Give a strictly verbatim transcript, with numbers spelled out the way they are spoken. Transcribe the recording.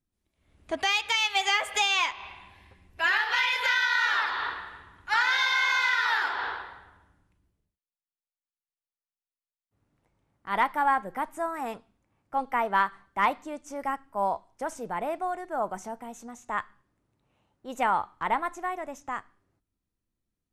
都大会目指して頑張るぞー！荒川部活応援。今回は第九中学校女子バレーボール部をご紹介しました。以上、荒町ワイドでした。